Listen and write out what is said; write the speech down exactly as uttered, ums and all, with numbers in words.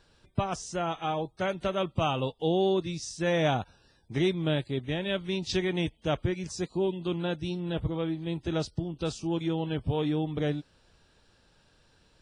Passa a ottanta dal palo, Odissea, Grimm che viene a vincere netta, per il secondo Nadine probabilmente la spunta su Orione, poi Ombra.